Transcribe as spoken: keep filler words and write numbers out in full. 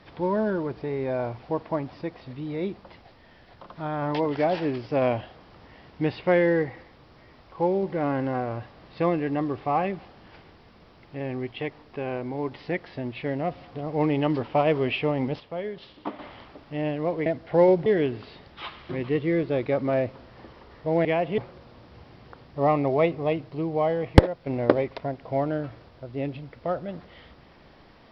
Explorer with a uh, four point six V eight. Uh, what we got is uh, misfire code on uh, cylinder number five, and we checked uh, mode six, and sure enough the only number five was showing misfires. And what we can't probe here is, what I did here is I got my, what we got here around the white light blue wire here up in the right front corner of the engine compartment.